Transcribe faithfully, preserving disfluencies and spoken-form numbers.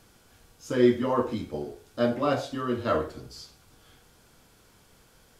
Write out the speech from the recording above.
Save your people and bless your inheritance.